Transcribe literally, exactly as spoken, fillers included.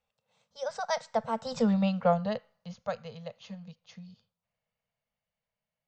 He also urged the party to remain grounded despite the election victory.